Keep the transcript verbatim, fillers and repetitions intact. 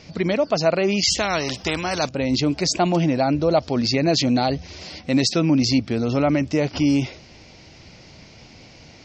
Primero, pasar revista del tema de la prevención que estamos generando la Policía Nacional en estos municipios, no solamente aquí